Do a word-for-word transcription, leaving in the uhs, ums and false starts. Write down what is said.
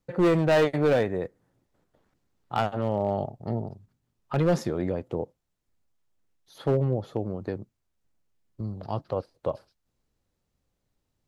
ひゃくえん台ぐらいで、あの、うん。ありますよ、意外と。そう思う、そう思う。で、うん、あったあった。